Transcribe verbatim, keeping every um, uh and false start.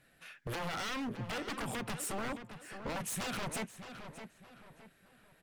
והעם די בכוחות עצמו מצליח לצאת